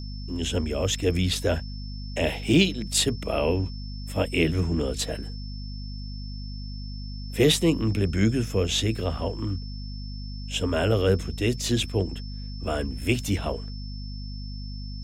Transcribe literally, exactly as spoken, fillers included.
som jeg også skal vise dig, er helt tilbage fra elleve hundrede-tallet. Fæstningen blev bygget for at sikre havnen, som allerede på det tidspunkt var en vigtig havn.